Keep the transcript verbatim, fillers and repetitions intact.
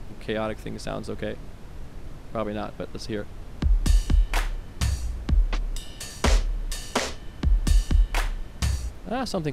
chaotic thing sounds okay. Probably not, but let's hear it. Ah, something